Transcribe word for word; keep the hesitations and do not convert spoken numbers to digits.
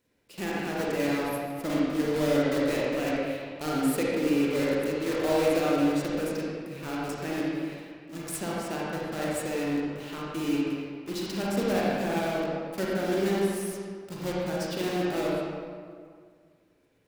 can't have a day off from your work or get like um, sick leave, or you're always out and you're supposed to have this kind of like self-sacrificing, happy. And she talks about how for feminists, the whole question of